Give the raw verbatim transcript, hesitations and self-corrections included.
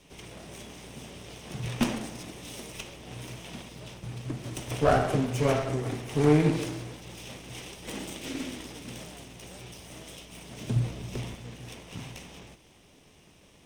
Back in chapter three.